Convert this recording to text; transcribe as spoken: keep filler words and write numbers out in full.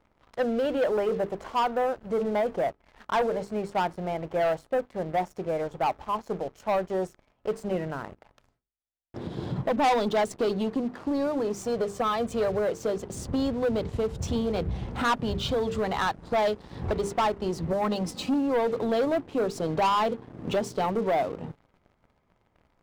immediately, but the toddler didn't make it. Eyewitness News five's Amanda Guerra spoke to investigators about possible charges. It's new tonight. Well, Paul and Jessica, you can clearly see the signs here where it says speed limit fifteen and happy children at play. But despite these warnings, two-year-old Layla Pearson died just down the road.